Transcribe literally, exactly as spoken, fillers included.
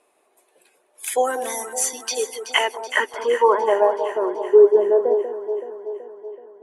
Four men seated at a table in a restaurant with another